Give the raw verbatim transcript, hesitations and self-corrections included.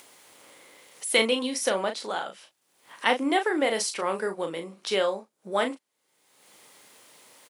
Sending you so much love. I've never met a stronger woman, Jill. One